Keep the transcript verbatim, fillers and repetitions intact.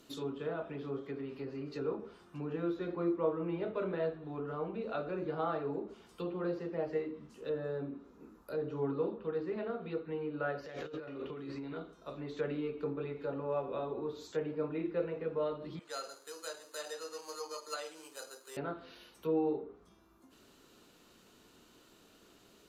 सोच है, अपनी सोच के तरीके से ही चलो, मुझे उससे कोई प्रॉब्लम नहीं है। पर मैं बोल रहा हूँ भी अगर यहाँ आए हो तो थोड़े से पैसे जोड़ लो, थोड़े से है ना, भी अपनी लाइफ सेटल कर लो थोड़ी सी, है ना, अपनी स्टडी एक कंप्लीट कर लो। आप उस स्टडी कंप्लीट करने के बाद ही जा सकते हो, वैसे पहले तो तुम लोग अप्लाई ही नहीं कर सकते, है ना। तो